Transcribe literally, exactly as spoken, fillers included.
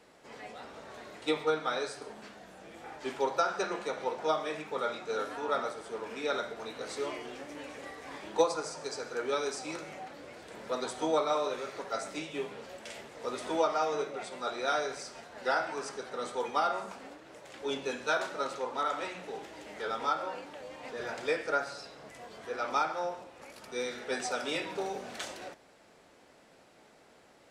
¿Quién fue el maestro? Lo importante es lo que aportó a México la literatura, la sociología, la comunicación, cosas que se atrevió a decir cuando estuvo al lado de Berto Castillo, cuando estuvo al lado de personalidades grandes que transformaron o intentaron transformar a México de la mano de las letras, de la mano del pensamiento